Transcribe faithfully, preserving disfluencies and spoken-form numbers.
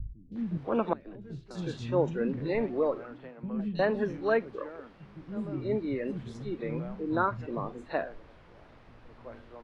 One of my eldest children, named William, then his leg broke. The Indians, perceiving, they knocked him on his head.